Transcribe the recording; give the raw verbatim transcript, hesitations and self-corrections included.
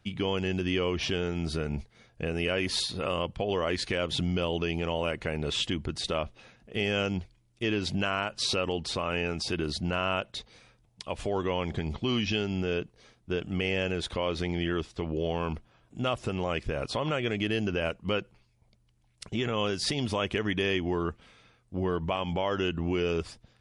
going into the oceans and, and the ice, uh, polar ice caps melting and all that kind of stupid stuff. And it is not settled science. It is not a foregone conclusion that that man is causing the earth to warm. Nothing like that. So I'm not going to get into that. But, you know, it seems like every day we're we're bombarded with